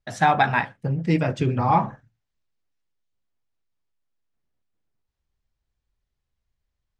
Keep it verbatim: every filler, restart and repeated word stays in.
Tại sao bạn lại tính thi vào trường đó?